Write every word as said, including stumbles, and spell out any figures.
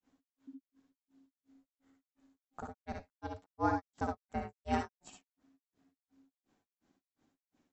Вот что делать.